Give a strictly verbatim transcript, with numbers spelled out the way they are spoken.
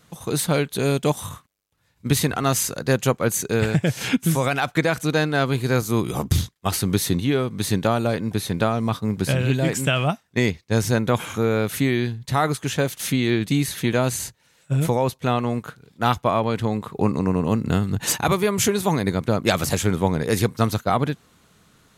ist halt äh, doch ein bisschen anders der Job als äh, voran abgedacht. So dann habe ich gedacht so, ja, pff, machst du ein bisschen hier, ein bisschen da leiten, ein bisschen da machen, ein bisschen äh, hier leiten. Da, wa? Nee, das ist dann doch äh, viel Tagesgeschäft, viel dies, viel das, äh? Vorausplanung, Nachbearbeitung und, und, und, und, und. Ne? Aber wir haben ein schönes Wochenende gehabt. Ja, was heißt schönes Wochenende? Also ich habe Samstag gearbeitet.